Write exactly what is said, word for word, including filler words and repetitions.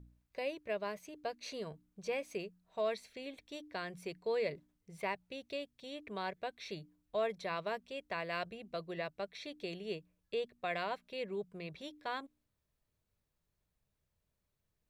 कई प्रवासी पक्षियों, जैसे हॉर्सफ़ील्ड की कांस्य कोयल, ज़ैप्पी के कीटमार पक्षी और जावा के तालाबी बगुला पक्षी के लिए एक पड़ाव के रूप में भी काम